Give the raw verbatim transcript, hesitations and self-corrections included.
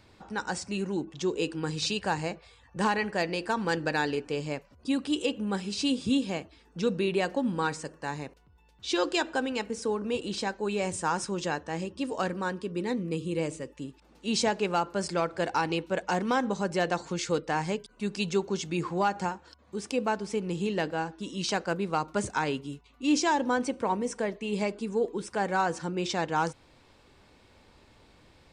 अपना असली रूप जो एक महिषी का है धारण करने का मन बना लेते हैं, क्योंकि एक महिषी ही है जो भेड़िया को मार सकता है। शो के अपकमिंग एपिसोड में ईशा को यह एहसास हो जाता है कि वो अरमान के बिना नहीं रह सकती। ईशा के वापस लौटकर आने पर अरमान बहुत ज्यादा खुश होता है, क्योंकि जो कुछ भी हुआ था उसके बाद उसे नहीं लगा कि ईशा कभी वापस आएगी। ईशा अरमान से प्रॉमिस करती है कि वो उसका राज हमेशा राज